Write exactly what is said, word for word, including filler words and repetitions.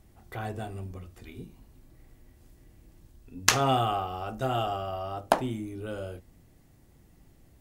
कायदा number three, धा धा तीर